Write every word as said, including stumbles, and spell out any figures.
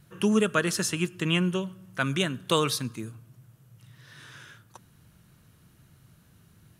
octubre parece seguir teniendo también todo el sentido.